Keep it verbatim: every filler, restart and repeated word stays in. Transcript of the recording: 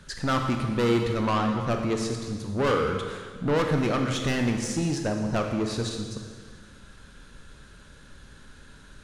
This cannot be conveyed to the mind without the assistance of words, nor can the understanding seize them without the assistance of